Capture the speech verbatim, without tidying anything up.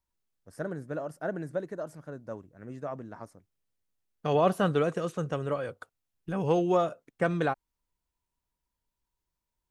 بس انا بالنسبه لي ارسنال، انا بالنسبه لي كده ارسنال خد الدوري، انا ماليش دعوه باللي حصل. هو ارسنال دلوقتي اصلا انت من رايك لو هو كمل